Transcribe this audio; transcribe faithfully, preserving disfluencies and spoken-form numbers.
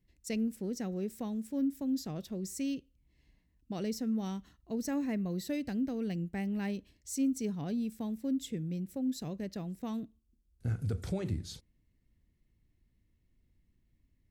政府就會放寬封鎖措施。莫里遜話：澳洲係無需等到零病例先至可以放寬全面封鎖嘅狀況。Uh, the point is